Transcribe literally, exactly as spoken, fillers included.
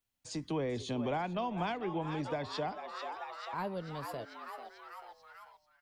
situation, but I know Mary will miss that shot. I wouldn't miss it.